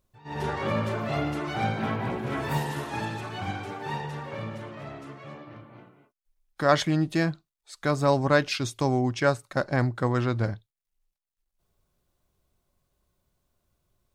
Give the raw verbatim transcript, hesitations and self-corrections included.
«Кашляните», — сказал врач шестого участка эм ка вэ жэ дэ.